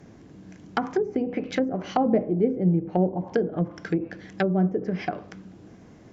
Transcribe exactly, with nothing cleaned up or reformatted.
After seeing pictures of how bad it is in Nepal after the earthquake, I wanted to help.